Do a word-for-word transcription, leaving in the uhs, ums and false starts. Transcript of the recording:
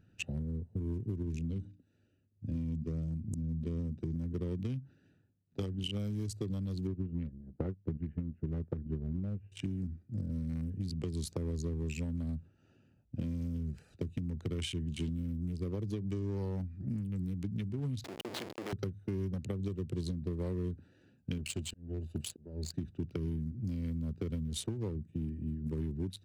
różnych do, do tej nagrody. Także jest to dla nas wyróżnienie, tak? Po dziesięciu latach działalności Izba została założona w takim okresie, gdzie nie, nie za bardzo było, nie, nie było instytucji, które tak naprawdę reprezentowały przedsiębiorców suwałskich tutaj na terenie Suwałk i, i województwa.